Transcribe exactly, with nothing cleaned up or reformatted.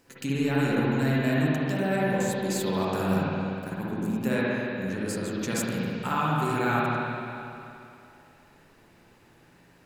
Kyria je rodné jméno kterého spisovatele? Tak pokud víte, můžete se zúčastnit a vyhrát